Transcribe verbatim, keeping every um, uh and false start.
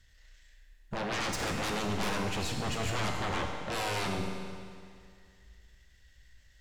Uh, landscape landing, which is which was rather cool. Um,